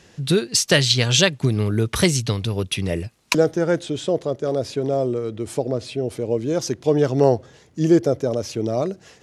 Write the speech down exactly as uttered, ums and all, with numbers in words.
de stagiaires. Jacques Gounon, le président d'Eurotunnel. L'intérêt de ce centre international de formation ferroviaire, c'est que premièrement, il est international